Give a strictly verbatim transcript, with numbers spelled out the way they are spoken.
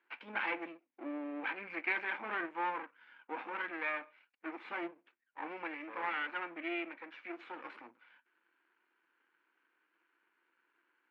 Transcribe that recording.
تحكيم عادل وحاجات زي كده زي حوار الفار وحوار ال- الاوفسايد عموما، يعني طبعا على زمن بيليه ما كانش فيه اوفسايد اصلا.